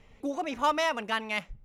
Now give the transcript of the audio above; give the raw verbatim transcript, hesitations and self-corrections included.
กูก็มีพ่อแม่เหมือนกันไง